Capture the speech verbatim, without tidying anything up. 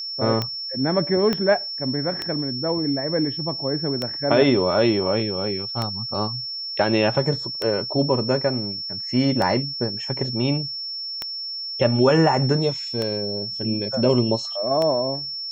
ف... اه. انما كيروش لا، كان بيدخل من الدوري اللعيبه اللي يشوفها كويسه بيدخلها. ايوه ايوه ايوه ايوه فاهمك اه. يعني فاكر في آه، كوبر ده كان كان في لعيب مش فاكر مين، كان مولع الدنيا في في ال- في الدوري المصري. اه اه